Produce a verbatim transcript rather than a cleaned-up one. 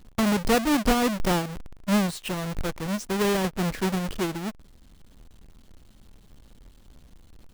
I'm a double-dyed dud, mused John Perkins, the way I've been treating Katie.